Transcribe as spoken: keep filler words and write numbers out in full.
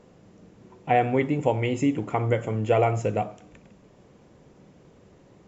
I am waiting for Macie to come back from Jalan Sedap